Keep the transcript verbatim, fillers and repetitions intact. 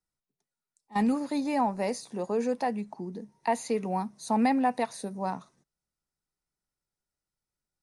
Un ouvrier en veste le rejeta du coude, assez loin, sans même l'apercevoir.